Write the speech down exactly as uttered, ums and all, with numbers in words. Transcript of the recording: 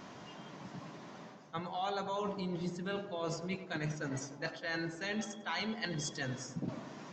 I'm all about invisible cosmic connections that transcends time and distance.